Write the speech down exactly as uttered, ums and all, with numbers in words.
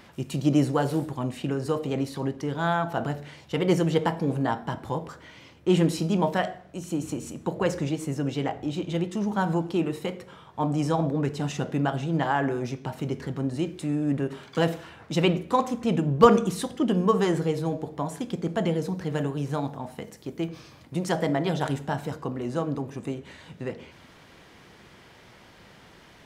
Étudier des oiseaux pour un philosophe et y aller sur le terrain, enfin bref, j'avais des objets pas convenables, pas propres. Et je me suis dit, mais enfin, c'est, c'est, c'est, pourquoi est-ce que j'ai ces objets-là? Et j'avais toujours invoqué le fait en me disant, bon, ben tiens, je suis un peu marginal, j'ai pas fait des très bonnes études. Bref, j'avais une quantité de bonnes et surtout de mauvaises raisons pour penser qui n'étaient pas des raisons très valorisantes, en fait, qui étaient, d'une certaine manière, j'arrive pas à faire comme les hommes, donc je vais... Je vais